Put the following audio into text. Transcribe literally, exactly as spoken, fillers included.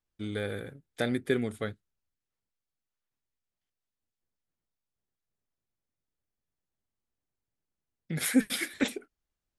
ال- بتاع الميد تيرم والفاينل.